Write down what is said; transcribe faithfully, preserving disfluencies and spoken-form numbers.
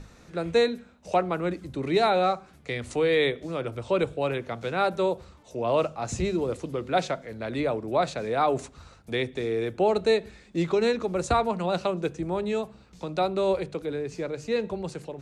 plantel, Juan Manuel Iturriaga, que fue uno de los mejores jugadores del campeonato, jugador asiduo de fútbol playa en la Liga Uruguaya de A U F de este deporte, y con él conversamos, nos va a dejar un testimonio contando esto que les decía recién, cómo se formó